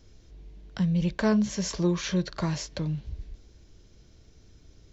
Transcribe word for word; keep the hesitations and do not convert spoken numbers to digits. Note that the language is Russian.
американцы слушают касту